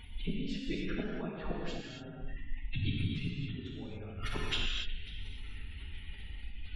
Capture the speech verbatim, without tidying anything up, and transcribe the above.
in his big white horse, and he continued his way on foot.